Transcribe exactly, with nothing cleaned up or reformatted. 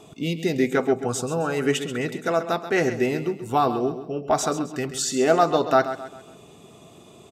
e entender que a poupança não é investimento e que ela está perdendo valor com o passar do tempo se ela adotar